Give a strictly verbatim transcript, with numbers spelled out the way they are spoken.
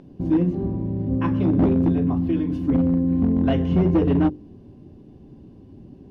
This, I can't wait to let my feelings free. Like kids that did not